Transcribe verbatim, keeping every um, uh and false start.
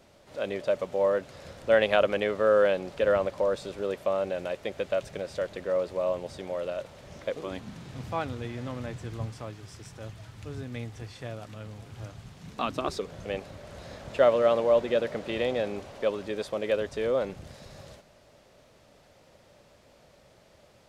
a new type of board. Learning how to maneuver and get around the course is really fun, and I think that that's going to start to grow as well, and we'll see more of that hopefully. And finally, you're nominated alongside your sister. What does it mean to share that moment with her? Oh, it's awesome. I mean, travel around the world together competing and be able to do this one together too, and